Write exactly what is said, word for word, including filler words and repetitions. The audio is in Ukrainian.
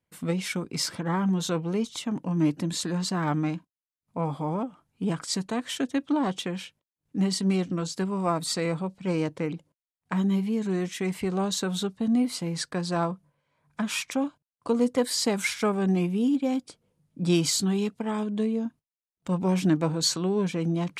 вийшов із храму з обличчям, умитим сльозами. «Ого, як це так, що ти плачеш?» – незмірно здивувався його приятель. А невіруючий філософ зупинився і сказав: «А що, коли те все, в що вони вірять, дійсно є правдою?» Побожне богослуження,